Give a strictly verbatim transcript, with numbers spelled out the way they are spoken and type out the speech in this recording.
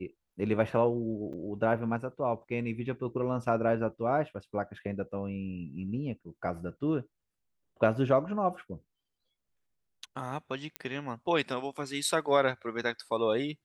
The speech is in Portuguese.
ele vai instalar o, o drive mais atual, porque a NVIDIA procura lançar drives atuais para as placas que ainda estão em, em linha, que é o caso da tua, por causa dos jogos novos, pô. Ah, pode crer, mano. Pô, então eu vou fazer isso agora. Aproveitar que tu falou aí.